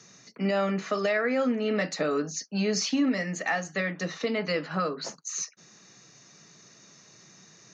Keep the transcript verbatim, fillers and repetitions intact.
known filarial nematodes use humans as their definitive hosts.